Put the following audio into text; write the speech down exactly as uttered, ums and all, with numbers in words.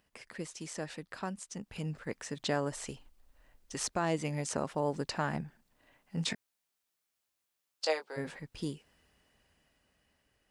Christy suffered constant pinpricks of jealousy, despising herself all the time, and trying to disturb her of her peace.